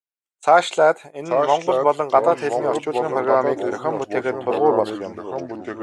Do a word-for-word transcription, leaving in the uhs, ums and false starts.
Цаашлаад энэ нь монгол болон гадаад хэлний орчуулгын программыг зохион бүтээхэд тулгуур болох юм.